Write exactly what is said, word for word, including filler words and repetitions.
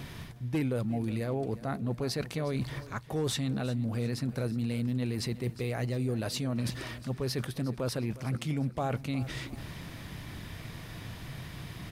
de la movilidad de Bogotá. No puede ser que hoy acosen a las mujeres en Transmilenio, en el S T P, haya violaciones. No puede ser que usted no pueda salir tranquilo a un parque